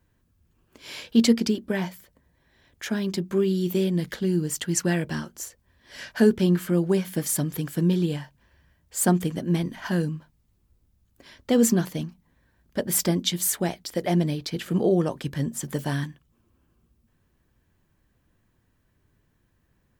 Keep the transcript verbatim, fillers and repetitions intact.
He took a deep breath, trying to breathe in a clue as to his whereabouts, hoping for a whiff of something familiar, something that meant home. There was nothing but the stench of sweat that emanated from all occupants of the van.